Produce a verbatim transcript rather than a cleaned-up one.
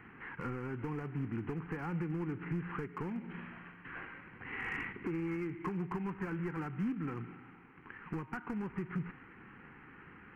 euh, dans la Bible. Donc c'est un des mots les plus fréquents. Et quand vous commencez à lire la Bible, on ne va pas commencer tout de suite